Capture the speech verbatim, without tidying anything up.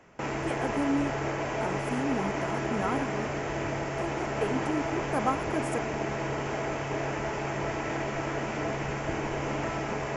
کہ اگر میں کافی محتاط نہ رہا تو میں پینٹنگ کو تباہ کر سکوں۔